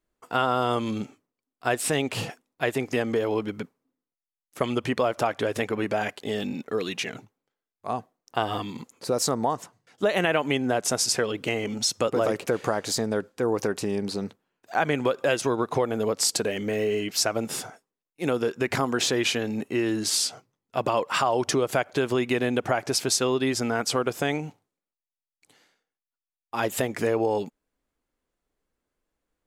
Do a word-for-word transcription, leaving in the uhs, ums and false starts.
Um, I think I think the N B A will be, from the people I've talked to, I think will be back in early June. Wow. Um, so that's in a month. And I don't mean that's necessarily games, but, but like, like they're practicing, they're they're with their teams, and I mean, what as we're recording, what's today, May seventh? You know, the the conversation is about how to effectively get into practice facilities and that sort of thing. I think they will